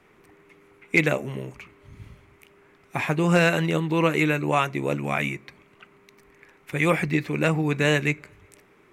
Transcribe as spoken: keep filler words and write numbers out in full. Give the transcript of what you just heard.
إلى أمور، أحدها أن ينظر إلى الوعد والوعيد فيحدث له ذلك